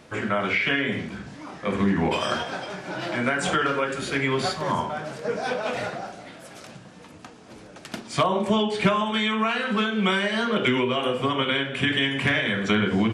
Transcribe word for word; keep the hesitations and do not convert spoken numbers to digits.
You're not ashamed of who you are. In that spirit, I'd like to sing you a song. Some folks call me a rambling man. I do a lot of thumbing and kicking cans, and it would